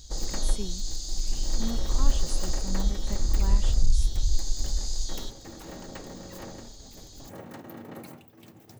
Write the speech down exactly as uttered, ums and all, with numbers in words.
See, move cautiously from under thick lashes.